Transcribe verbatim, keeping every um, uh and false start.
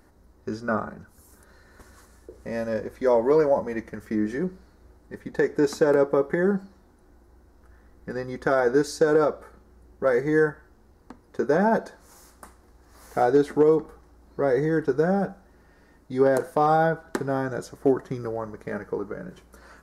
is nine. And uh, if y'all really want me to confuse you, if you take this setup up here and then you tie this setup right here to that, tie this rope right here to that, you add five to nine, that's a fourteen to one mechanical advantage.